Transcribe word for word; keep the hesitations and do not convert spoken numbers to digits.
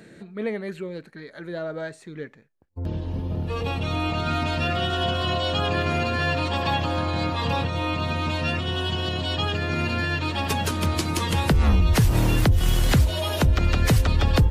मिलेंगे next video में, तब तक के लिए अलविदा, bye bye, C you later.